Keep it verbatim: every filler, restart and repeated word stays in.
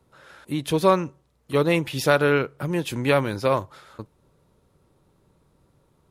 이 조선 연예인 비사를 하며 준비하면서